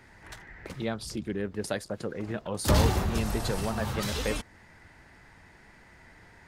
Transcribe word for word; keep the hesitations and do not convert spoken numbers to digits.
Yeah, I'm secretive, just like Special Agent. Also, me and bitch at one night in the face.